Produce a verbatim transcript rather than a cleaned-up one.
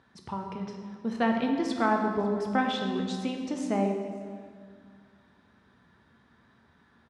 his pocket with that indescribable expression which seemed to say,